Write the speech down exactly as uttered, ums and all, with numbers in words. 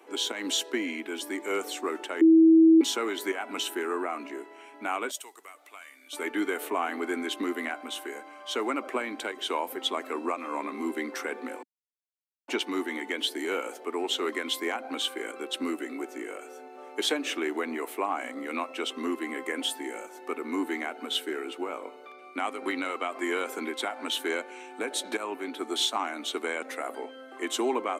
the same speed as the Earth's rotation, and so is the atmosphere around you. Now let's talk about planes. They do their flying within this moving atmosphere. So when a plane takes off, it's like a runner on a moving treadmill. Just moving against the Earth, but also against the atmosphere that's moving with the Earth. Essentially, when you're flying, you're not just moving against the Earth, but a moving atmosphere as well. Now that we know about the Earth and its atmosphere, let's delve into the science of air travel. It's all about